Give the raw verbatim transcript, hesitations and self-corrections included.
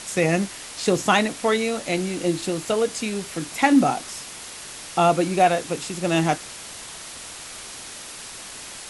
in. She'll sign it for you, and you and she'll sell it to you for ten bucks. Uh, but you gotta, but she's gonna have